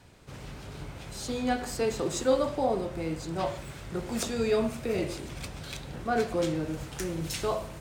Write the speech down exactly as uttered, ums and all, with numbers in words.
新約聖書後ろの方のページのろくじゅうよんページ、マルコによる福音書